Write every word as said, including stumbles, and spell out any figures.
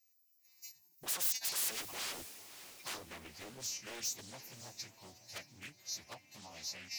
How do we demonstrate the mathematical techniques of optimization